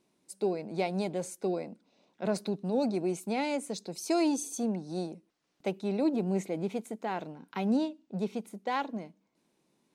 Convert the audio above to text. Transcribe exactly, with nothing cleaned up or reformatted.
достоин, я недостоин. Растут ноги, выясняется, что все из семьи. Такие люди мыслят дефицитарно. Они дефицитарны